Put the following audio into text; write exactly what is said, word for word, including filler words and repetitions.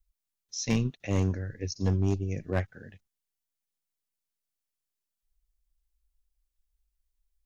Saint Anger is an immediate record.